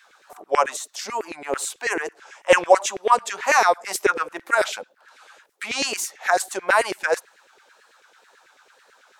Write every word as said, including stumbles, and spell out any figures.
of what is true in your spirit, and what you want to have instead of depression. Peace has to manifest